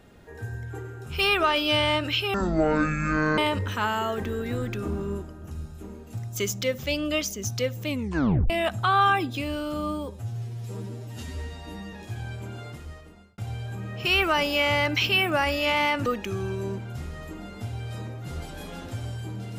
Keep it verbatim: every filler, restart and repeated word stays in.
Here I am, here I am, how do you do? Sister finger, sister finger, where are you? Here I am, here I am, do do.